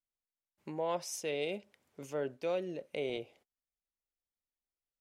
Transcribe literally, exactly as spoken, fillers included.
Más é, bhur dul é.